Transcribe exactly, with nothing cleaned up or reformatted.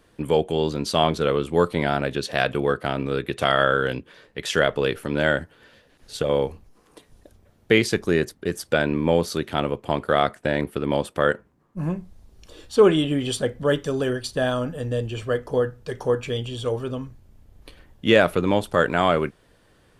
vocals and songs that I was working on. I just had to work on the guitar and extrapolate from there. So basically it's it's been mostly kind of a punk rock thing for the most part. Mm-hmm. So what do you do? You just like write the lyrics down and then just write chord the chord changes over them? Yeah, for the most part now I would